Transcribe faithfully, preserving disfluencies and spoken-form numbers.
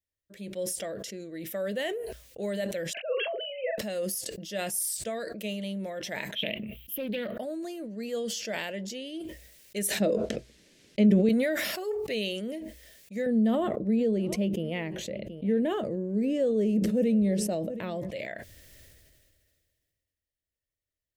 people start to refer them or that their posts just start gaining more traction. So their only real strategy is hope. And when you're hoping, you're not really taking action. You're not really putting yourself out there.